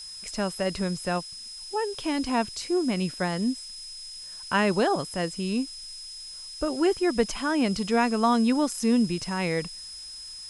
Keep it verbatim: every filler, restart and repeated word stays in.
Foxtail said to himself, "One can't have too many friends." "I will," says he, "but with your battalion to drag along you will soon be tired."